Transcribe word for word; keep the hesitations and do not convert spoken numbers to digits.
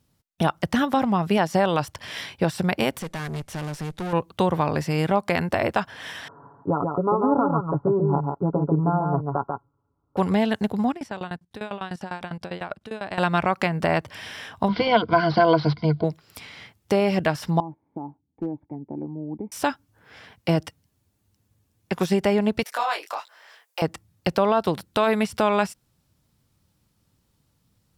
Ja tähän varmaan vielä sellaista, jossa me etsitään niitä sellaisia turvallisia rakenteita. Ja, ja mä olen verrannut siihen jotenkin näin, että kun meillä niin kuin moni sellainen työlainsäädäntö ja työelämän rakenteet on vielä vähän sellaisessa niin kuin tehdasmassa työskentelymuudissa, että kun siitä ei ole niin pitkä aika, että, että ollaan tultu toimistolle,